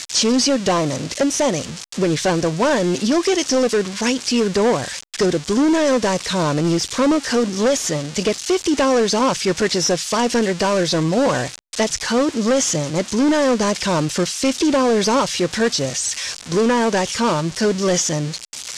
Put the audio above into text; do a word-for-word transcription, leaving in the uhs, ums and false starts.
Choose your diamond and setting. When you found the one, you'll get it delivered right to your door. Go to Blue Nile dot com and use promo code LISTEN to get fifty dollars off your purchase of five hundred dollars or more. That's code LISTEN at Blue Nile dot com for fifty dollars off your purchase. Blue Nile dot com, code LISTEN.